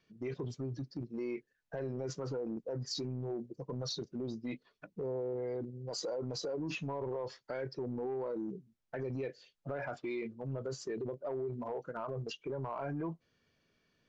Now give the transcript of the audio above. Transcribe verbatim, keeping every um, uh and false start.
بياخد الفلوس دي كتير ليه؟ هل الناس مثلا اللي قد سنه بتاخد نفس الفلوس دي؟ آه، ما سأل- ما سألوش مرة في حياتهم هو الحاجة دي رايحة فين؟ هم بس يا دوبك أول ما هو كان عمل مشكلة مع أهله